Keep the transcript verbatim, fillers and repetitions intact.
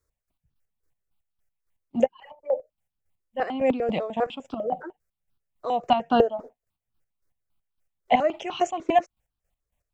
ده أنمي ده أنمي رياضي، أو مش عارفة شُفته والّا لأ. آه، بتاع الطايرة. هايكيو حصل فيه نفس